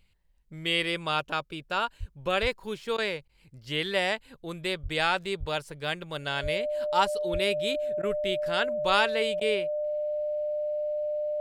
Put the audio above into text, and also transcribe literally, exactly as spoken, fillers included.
मेरे माता-पिता बड़े खुश होए जेल्लै उं'दे ब्याह् दी बरसगंढ मनाने अस उ'नें गी रुट्टी खान बाह्‌र लेई गे।